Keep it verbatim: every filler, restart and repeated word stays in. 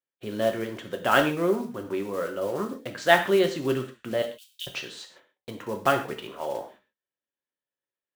He led her into the dining room when we were alone, exactly as he would have led Duchess into a banqueting hall.